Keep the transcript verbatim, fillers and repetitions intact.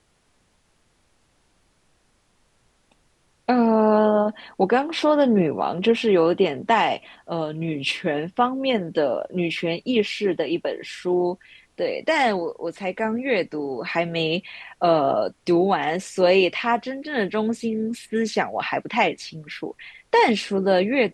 呃，我刚刚说的女王就是有点带呃女权方面的女权意识的一本书，对，但我我才刚阅读，还没呃读完，所以它真正的中心思想我还不太清楚。但除了阅